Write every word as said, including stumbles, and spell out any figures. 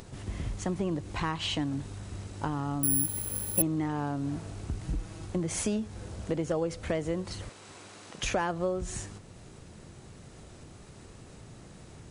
something in the passion, um, in, um, in the sea that is always present, the travels,